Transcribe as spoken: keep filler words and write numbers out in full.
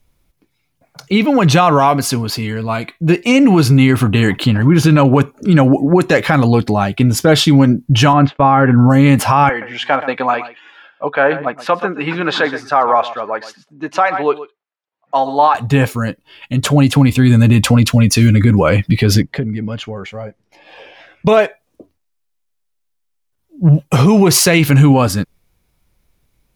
even when John Robinson was here, like the end was near for Derrick Henry. We just didn't know what, you know, what, what that kind of looked like. And especially when John's fired and Rand's hired, you're just kind of thinking like, okay, like something, he's going to shake this entire roster up. Like the Titans look a lot different in twenty twenty-three than they did twenty twenty-two in a good way, because it couldn't get much worse, right? But who was safe and who wasn't?